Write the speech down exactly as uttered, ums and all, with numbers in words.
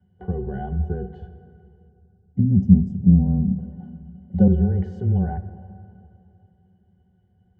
program that imitates or does very similar activities.